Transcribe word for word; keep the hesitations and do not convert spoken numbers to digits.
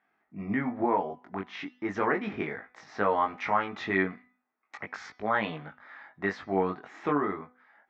new world which is already here. So I'm trying to explain this world through